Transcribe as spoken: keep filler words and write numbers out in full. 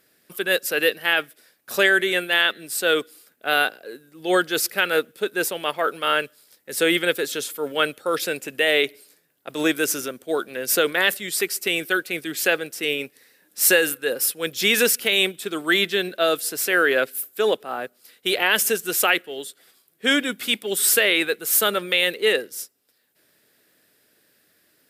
confidence. I didn't have clarity in that. And so uh, Lord just kind of put this on my heart and mind. And so even if it's just for one person today, I believe this is important. And so Matthew sixteen, thirteen through seventeen says this. When Jesus came to the region of Caesarea Philippi, he asked his disciples, "Who do people say that the Son of Man is?"